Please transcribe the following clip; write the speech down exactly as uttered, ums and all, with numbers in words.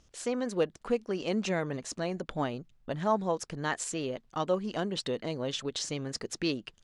Siemens would quickly in German explain the point, but Helmholtz could not see it, although he understood English, which Siemens could speak.